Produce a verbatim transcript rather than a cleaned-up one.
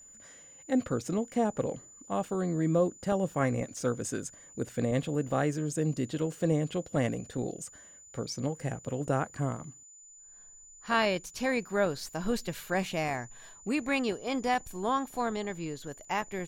And Personal Capital, offering remote telefinance services with financial advisors and digital financial planning tools. personal capital dot com. Hi, it's Terry Gross, the host of Fresh Air. We bring you in-depth, long-form interviews with actors,